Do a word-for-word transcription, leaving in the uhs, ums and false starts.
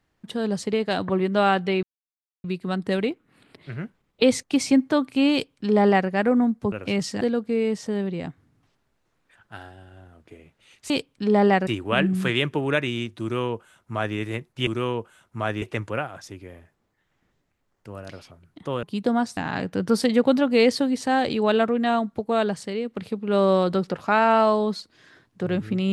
mucho de la serie, ca- volviendo a The Big Bang Theory, Ujú. es que siento que la alargaron un poco Claro, sí. de lo que se debería. Ah, ok. Sí, la Sí, igual alargaron. fue bien popular y duró más de diez, duró más de diez temporadas, así que toda la razón. Todo. Poquito más. Exacto. Entonces yo encuentro que eso quizá igual arruina un poco a la serie. Por ejemplo, Doctor House, Doctor Ujú. Infinito.